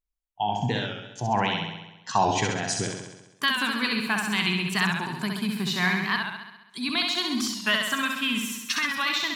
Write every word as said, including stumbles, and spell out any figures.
of the foreign culture as well. That's a really fascinating example. Thank you for sharing that. You mentioned that some of his translations